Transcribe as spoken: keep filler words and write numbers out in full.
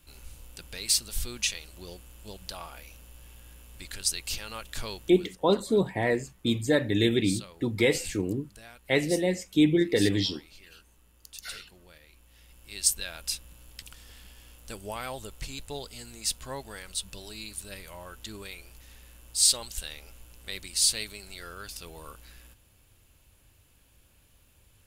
the base of the food chain will will die because they cannot cope. It with also has pizza delivery so to guest room as well as cable television. Here to take away is that that while the people in these programs believe they are doing something, maybe saving the earth or